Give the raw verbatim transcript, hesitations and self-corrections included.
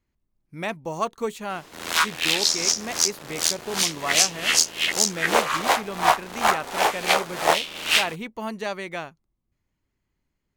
ਮੈਂ ਬਹੁਤ ਖੁਸ਼ ਹਾਂ ਕਿ ਜੋ ਕੇਕ ਮੈਂ ਇਸ ਬੇਕਰ ਤੋਂ ਮੰਗਵਾਇਆ ਹੈ, ਉਹ ਮੈਨੂੰ ਵੀਹ ਕਿਲੋਮੀਟਰ ਦੀ ਯਾਤਰਾ ਕਰਨ ਦੀ ਬਜਾਏ ਘਰ ਹੀ ਪਹੁੰਚ ਜਾਵੇਗਾ।